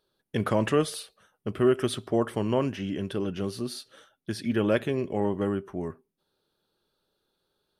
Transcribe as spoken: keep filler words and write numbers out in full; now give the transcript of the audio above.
In contrast, empirical support for non-G intelligences is either lacking or very poor.